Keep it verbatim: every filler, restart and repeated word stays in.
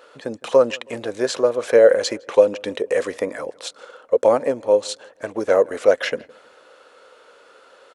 and plunged into this love affair as he plunged into everything else, upon impulse and without reflection.